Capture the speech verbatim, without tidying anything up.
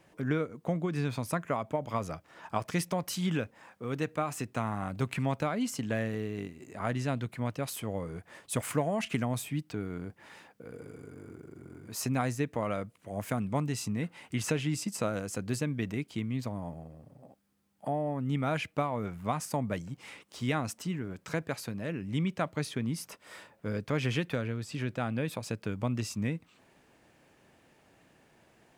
Le Congo mille neuf cent cinq, le rapport Brazza. Alors Tristan Thiel, au départ, c'est un documentariste. Il a réalisé un documentaire sur, euh, sur Florange, qu'il a ensuite euh, euh, scénarisé pour, la, pour en faire une bande dessinée. Il s'agit ici de sa, sa deuxième B D qui est mise en, en image par euh, Vincent Bailly, qui a un style très personnel, limite impressionniste. Euh, toi, Gégé, tu as aussi jeté un œil sur cette bande dessinée.